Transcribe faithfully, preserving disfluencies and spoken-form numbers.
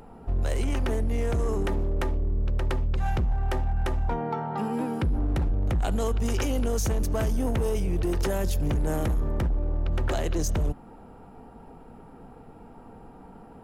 May many oh. Mm. I no be innocent by you where you dey judge me now. By this time.